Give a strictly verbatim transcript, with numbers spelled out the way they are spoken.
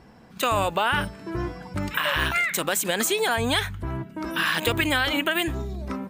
Coba. Ah, coba gimana sih nyalainnya? Ah, coba nyalain ini, Pravin.